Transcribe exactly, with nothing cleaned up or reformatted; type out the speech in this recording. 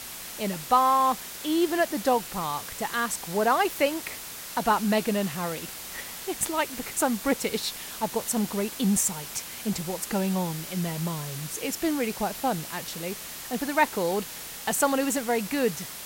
in a bar, even at the dog park, to ask what I think about Meghan and Harry. It's like because I'm British, I've got some great insight into what's going on in their minds. It's been really quite fun, actually. And for the record, as someone who isn't very good